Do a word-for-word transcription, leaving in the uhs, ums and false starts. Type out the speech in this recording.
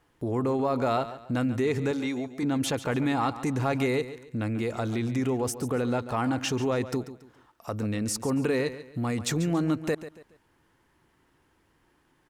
ಓಡೋವಾಗ ನನ್ ದೇಹದಲ್ಲಿ ಉಪ್ಪಿನಂಶ ಕಡಿಮೆ ಆಗ್ತಿದ್ದ ಹಾಗೆ ನಂಗೆ ಅಲ್ಲಿಲ್ದಿರೋ ವಸ್ತುಗಳೆಲ್ಲ ಕಾಣಕ್ ಶುರು ಆಯ್ತು. ಅದ್ ನೆನ್ಸ್ಕೊಂಡ್ರೆ ಮೈ ಝುಮ್ ಅನ್ನತ್ತೆ.